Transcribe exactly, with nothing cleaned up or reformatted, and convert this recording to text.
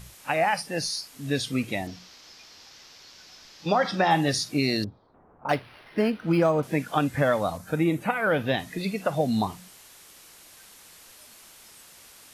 I asked this this weekend. March Madness is, I think we all think, unparalleled for the entire event because you get the whole month.